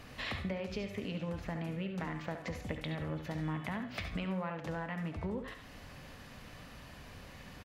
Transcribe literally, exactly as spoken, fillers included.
దయచేసి ఈ రూల్స్ అనేవి మ్యానుఫ్యాక్చర్స్ పెట్టిన రూల్స్ అనమాట. మేము వాళ్ళ ద్వారా మీకు